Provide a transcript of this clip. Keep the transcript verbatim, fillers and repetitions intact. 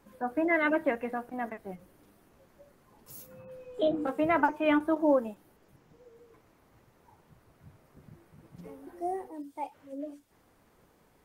Sofina nak baca? Okey, Sofina baca. Okay. Sofina baca yang suhu ni. Angka empat puluh.